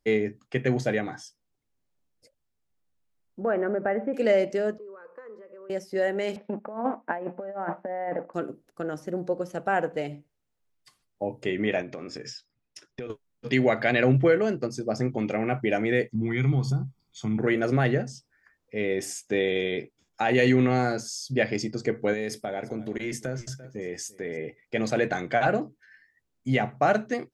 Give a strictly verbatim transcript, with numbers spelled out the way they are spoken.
Eh, ¿qué te gustaría más? Bueno, me parece que la de Teotihuacán, ya que voy a Ciudad de México, ahí puedo hacer, con- conocer un poco esa parte. Ok, mira, entonces, Teotihuacán era un pueblo, entonces vas a encontrar una pirámide muy hermosa, son ruinas mayas. Este, ahí hay unos viajecitos que puedes pagar con turistas, este, que no sale tan caro. Y aparte,